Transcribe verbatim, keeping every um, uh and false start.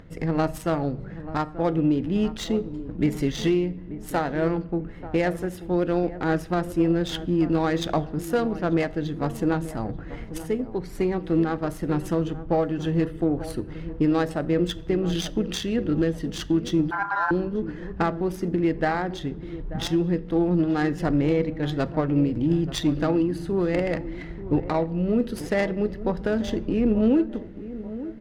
em relação à poliomielite, B C G, sarampo. Essas foram as vacinas que nós alcançamos a meta de vacinação. cem por cento na vacinação de pólio de reforço. E nós sabemos que temos discutido, né, se discute em todo o mundo, a possibilidade de um retorno nas Américas da poliomielite. Então, isso é algo muito sério, muito importante e muito